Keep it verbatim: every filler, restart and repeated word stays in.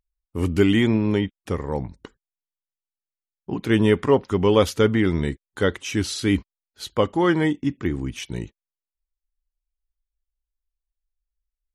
в длинный тромб. Утренняя пробка была стабильной, как часы, спокойной и привычной.